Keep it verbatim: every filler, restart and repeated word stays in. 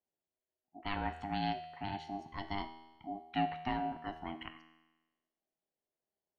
There were three creations of the Dukedom of Lancaster.